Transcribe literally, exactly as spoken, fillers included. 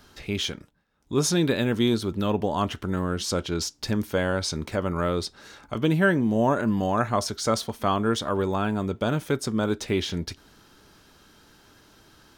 Listening to interviews with notable entrepreneurs such as Tim Ferriss and Kevin Rose, I've been hearing more and more how successful founders are relying on the benefits of meditation to